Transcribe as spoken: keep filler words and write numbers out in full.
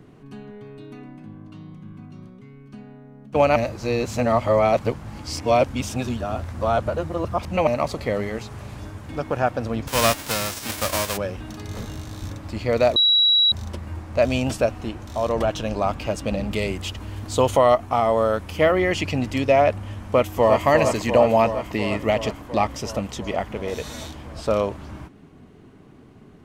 One is center Harad, the slab pieces of yacht, slab, but no, and also carriers. Look what happens when you pull up the seatbelt all the way. Do you hear that? That means that the auto ratcheting lock has been engaged. So for our carriers, you can do that, but for our harnesses, you don't want the ratchet lock system to be activated. So